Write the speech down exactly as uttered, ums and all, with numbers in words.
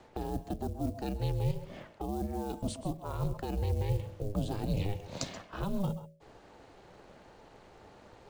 तदब्बुर करने में और उसको आम करने में गुजारी है। हम